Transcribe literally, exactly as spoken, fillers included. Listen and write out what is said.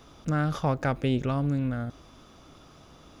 นะขอกลับไปอีกรอบนึงนะ